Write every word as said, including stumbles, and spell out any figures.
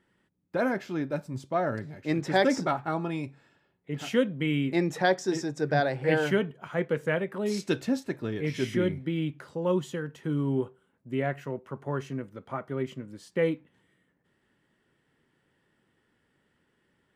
That actually, that's inspiring, actually. In Texas, think about how many... It should be... In Texas, it, it's about a hair... It should, hypothetically... Statistically, it, it should, should be. be closer to the actual proportion of the population of the state.